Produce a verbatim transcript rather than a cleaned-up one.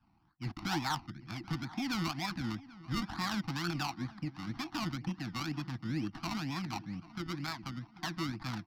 is curiosity, right? So the key to what happens is you time to learn about these people. And sometimes the people are very different from you. It's common to learn about them. Figure them out, but it's actually kind of